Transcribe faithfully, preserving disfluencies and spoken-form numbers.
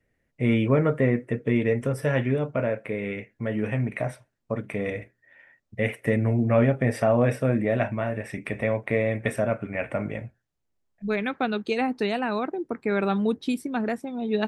Y bueno, te, te pediré entonces ayuda para que me ayudes en mi caso, porque este, no, no había pensado eso del Día de las Madres, así que tengo que empezar a planear también. Bueno, cuando quieras estoy a la orden porque, de verdad, muchísimas gracias, me ayudaste